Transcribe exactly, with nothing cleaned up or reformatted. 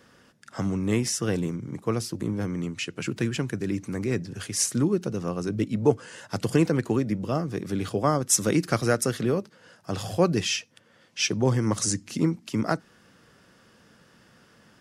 המוני ישראלים מכל הסוגים והמינים שפשוט היו שם כדי להתנגד וחיסלו את הדבר הזה באיבו. התוכנית המקורית דיברה ו- ולכאורה צבאית, כך זה היה צריך להיות, על חודש שבו הם מחזיקים כמעט